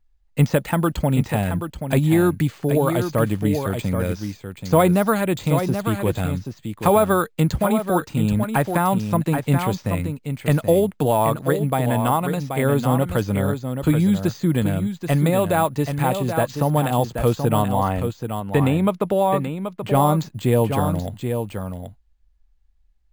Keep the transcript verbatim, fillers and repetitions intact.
In September twenty ten, in September twenty ten, a year before a year I started before researching I started this, researching so this. I never had a chance, so to, never speak had a chance to speak with However, him. In twenty fourteen, However, in twenty fourteen I found something, I found interesting. something interesting. An old blog an written, old by blog, anonymous written by an anonymous Arizona prisoner, Arizona prisoner who used a pseudonym, used a pseudonym and mailed out dispatches that someone else posted online. The name of the blog, the name of the blog John's Jail Journal. Jail Journal.